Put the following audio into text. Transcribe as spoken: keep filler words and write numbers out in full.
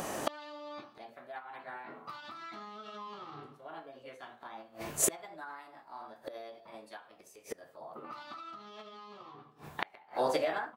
Then from Veronica, so what I'm doing here is I'm playing seven nine on the third and then jumping to six to the fourth. Okay, all together.